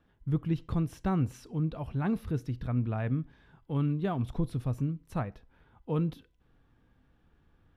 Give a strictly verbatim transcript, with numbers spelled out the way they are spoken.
wirklich Konstanz und auch langfristig dranbleiben und ja, um es kurz zu fassen, Zeit. Und